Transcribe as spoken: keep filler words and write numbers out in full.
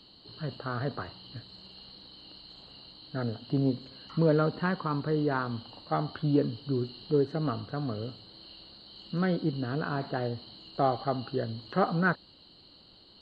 ให้พาให้ไปนั่นแหละที่นี่เมื่อเราใช้ความพยายามความเพียรอยู่โดยสม่ำเสมอไม่อิจฉาละอาใจต่อความเพียรเพราะอำนาจ